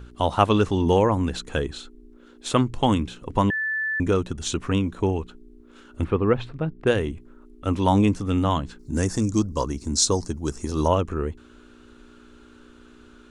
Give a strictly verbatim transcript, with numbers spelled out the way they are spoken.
I'll have a little law on this case. Some point upon go to the Supreme Court, and for the rest of that day and long into the night, Nathan Goodbody consulted with his library.